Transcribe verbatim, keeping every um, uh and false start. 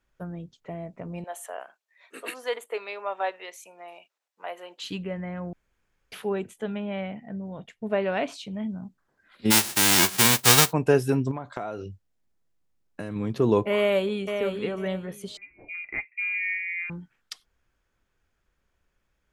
também, que tá também nessa... Todos eles têm meio uma vibe, assim, né, mais antiga, né? O Oito também é, é no, tipo, Velho Oeste, né? Não. Isso, o filme todo acontece dentro de uma casa. É muito louco. É, isso, é, eu, eu lembro, assisti.